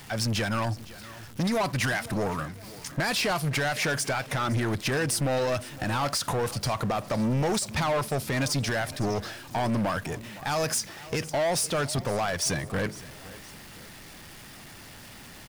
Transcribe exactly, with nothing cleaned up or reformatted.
Lives in general, then you want the Draft War Room. Matt Schauf of Draft Sharks dot com here with Jared Smola and Alex Korf to talk about the most powerful fantasy draft tool on the market. Alex, it all starts with the live sync, right?